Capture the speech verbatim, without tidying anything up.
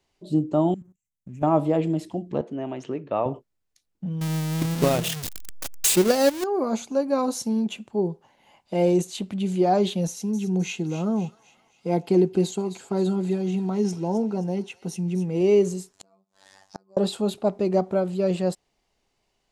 Então, já é uma viagem mais completa, né? Mais legal. Hum, Tu acha? Chile é, meu, eu acho legal, assim, tipo, é esse tipo de viagem, assim, de mochilão, é aquele pessoal que faz uma viagem mais longa, né? Tipo assim, de meses. Agora, se fosse pra pegar pra viajar